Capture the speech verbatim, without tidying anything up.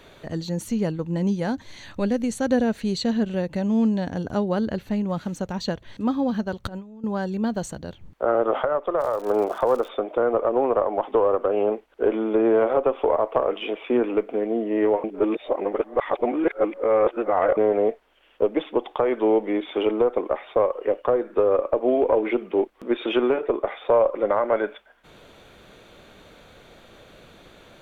الجنسية اللبنانية، والذي صدر في شهر كانون الأول ألفين وخمسة عشر. ما هو هذا القانون ولماذا صدر؟ الحقيقة طلع من حوالي سنتين القانون رقم واحد وأربعين اللي هدفه إعطاء الجنسية اللبنانية وعند بيثبت قيده بسجلات الإحصاء، يعني قيد أبوه أو جده بسجلات الإحصاء اللي انعملت